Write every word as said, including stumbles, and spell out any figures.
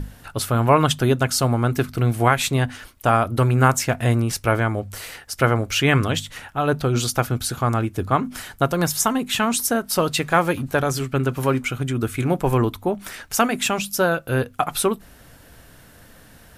o swoją wolność, to jednak są momenty, w którym właśnie ta dominacja Eni sprawia mu, sprawia mu przyjemność, ale to już zostawmy psychoanalitykom. Natomiast w samej książce, co ciekawe, i teraz już będę powoli przechodził do filmu, powolutku, w samej książce y, absolutnie